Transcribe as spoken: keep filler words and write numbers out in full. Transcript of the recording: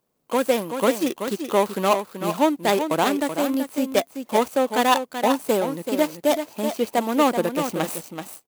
午前ごじキックオフの日本対オランダ戦について放送から音声を抜き出して編集したものをお届けします。